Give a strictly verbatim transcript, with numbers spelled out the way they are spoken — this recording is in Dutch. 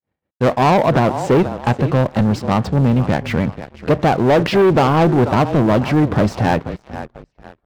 They're all about safe, ethical, and responsible manufacturing. Get that luxury vibe without the luxury price tag.